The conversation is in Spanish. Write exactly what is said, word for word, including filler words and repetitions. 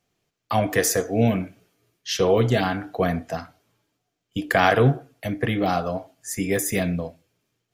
Aunque según Shōyán cuenta, Hikaru en privado sigue siendo